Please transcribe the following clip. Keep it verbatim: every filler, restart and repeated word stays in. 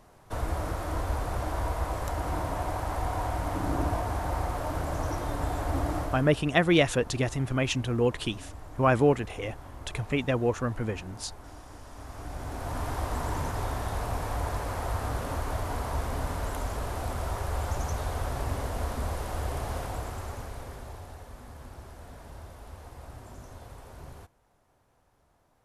By making every effort to get information to Lord Keith, who I have ordered here, to complete their water and provisions.